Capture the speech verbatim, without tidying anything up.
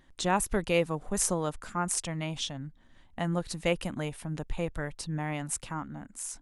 Jasper gave a whistle of consternation and looked vacantly from the paper to Marian's countenance.